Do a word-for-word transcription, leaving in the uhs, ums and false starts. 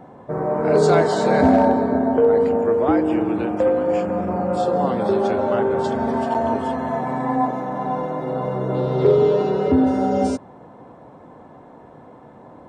As I said, I can provide you with information, so long as it's in my best interest to do so.